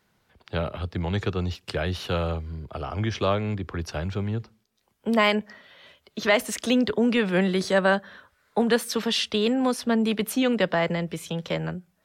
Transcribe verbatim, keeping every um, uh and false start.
Ja, hat die Monika da nicht gleich äh, Alarm geschlagen, die Polizei informiert? Nein, ich weiß, das klingt ungewöhnlich, aber um das zu verstehen, muss man die Beziehung der beiden ein bisschen kennen.